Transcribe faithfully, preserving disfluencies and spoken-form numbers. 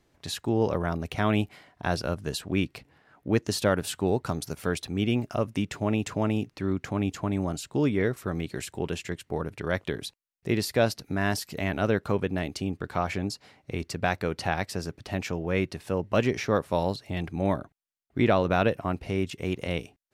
to school around the county as of this week. With the start of school comes the first meeting of the twenty twenty through twenty twenty-one school year for Meeker School District's Board of Directors. They discussed masks and other covid nineteen precautions, a tobacco tax as a potential way to fill budget shortfalls, and more. Read all about it on page eight A.